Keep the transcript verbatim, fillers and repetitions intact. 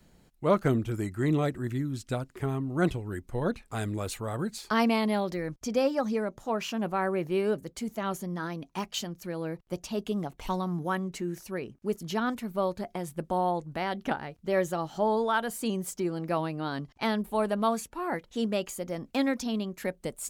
Welcome to the Greenlight Reviews dot com Rental Report. I'm Les Roberts. I'm Ann Elder. Today you'll hear a portion of our review of the two thousand nine action thriller, The Taking of Pelham one two three, with John Travolta as the bald bad guy. There's a whole lot of scene stealing going on, and for the most part, he makes it an entertaining trip that